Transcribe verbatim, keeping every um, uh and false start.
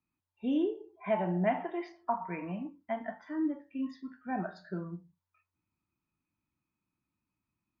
He had a Methodist upbringing and attended Kingswood Grammar School.